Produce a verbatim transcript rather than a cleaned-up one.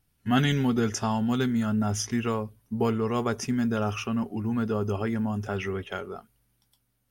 من این مدل تعامل میان نسلی را با لورا و تیم درخشان علوم داده‌هایمان تجربه کردم.